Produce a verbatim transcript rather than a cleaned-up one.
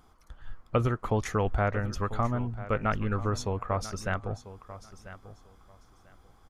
Other cultural patterns were common, but not universal across the sample.